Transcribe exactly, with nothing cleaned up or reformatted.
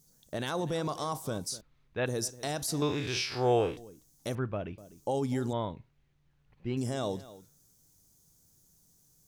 An Alabama offense that has absolutely destroyed everybody all year long, being held